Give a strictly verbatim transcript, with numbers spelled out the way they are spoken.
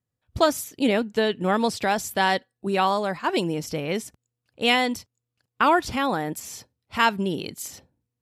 Plus, you know, the normal stress that we all are having these days. And our talents have needs.